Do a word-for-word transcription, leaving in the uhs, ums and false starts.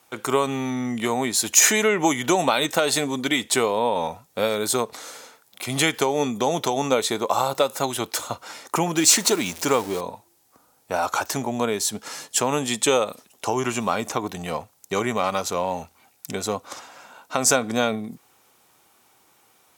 그런 경우 있어요. 추위를 뭐 유독 많이 타시는 분들이 있죠. 네, 그래서 굉장히 더운, 너무 더운 날씨에도 아, 따뜻하고 좋다. 그런 분들이 실제로 있더라고요. 야, 같은 공간에 있으면 저는 진짜 더위를 좀 많이 타거든요. 열이 많아서. 그래서 항상 그냥